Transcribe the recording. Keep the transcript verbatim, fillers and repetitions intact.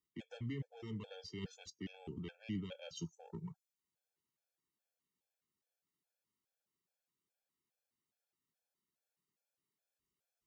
y también pueden balancear su estilo de vida a su forma.